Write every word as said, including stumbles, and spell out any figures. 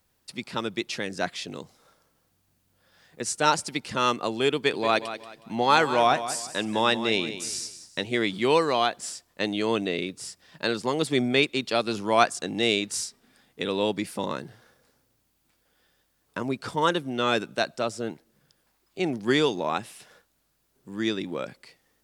to become a bit transactional. It starts to become a little bit like my rights and my needs. And here are your rights and your needs. And as long as we meet each other's rights and needs, it'll all be fine. And we kind of know that that doesn't, in real life, really work.